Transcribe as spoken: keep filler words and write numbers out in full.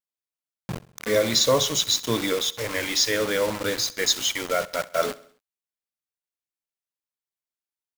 Realizó sus estudios en el Liceo de Hombres de su ciudad natal.